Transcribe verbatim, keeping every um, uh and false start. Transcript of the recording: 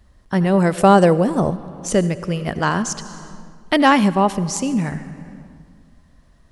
"I know her father well," said McLean at last, "and I have often seen her."